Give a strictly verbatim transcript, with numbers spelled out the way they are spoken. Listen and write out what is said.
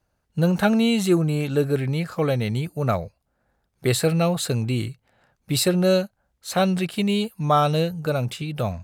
नोंथांनि जिउनि लोगोरिनि खावलायनायनि उनाव, बेसोरनाव सों दि बिसोरनो सानरिखिनि मानो गोनांथि दं।